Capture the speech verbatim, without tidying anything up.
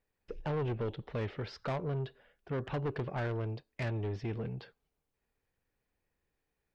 He is eligible to play for Scotland, the Republic of Ireland and New Zealand.